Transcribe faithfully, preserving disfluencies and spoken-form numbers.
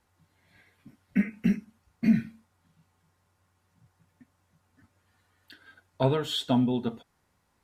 Others stumbled upon